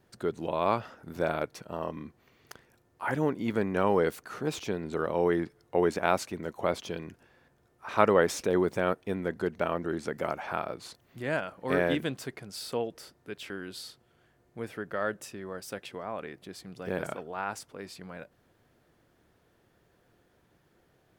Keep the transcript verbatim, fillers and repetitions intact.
good law that um, I don't even know if Christians are always always asking the question, how do I stay within in the good boundaries that God has? Yeah, or and even to consult the church with regard to our sexuality. It just seems like yeah. that's the last place you might